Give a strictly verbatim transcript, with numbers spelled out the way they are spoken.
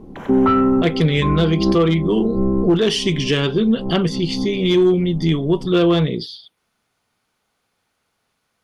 akken yenna Victor Hugo, ulac i iǧehden am tikti iwumi d-yewweḍ lawan-is.